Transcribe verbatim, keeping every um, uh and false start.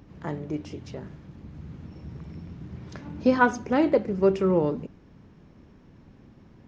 and literature. He has played a pivotal role